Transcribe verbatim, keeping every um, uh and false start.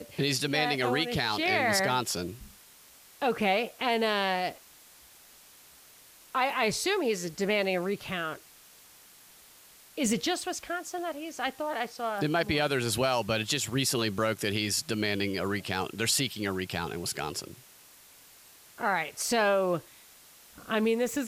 And he's demanding a recount in Wisconsin. Okay, and uh, I, I assume he's demanding a recount. Is it just Wisconsin that he's? I thought I saw. There might be others as well, but it just recently broke that he's demanding a recount. They're seeking a recount in Wisconsin. All right, so, I mean, this is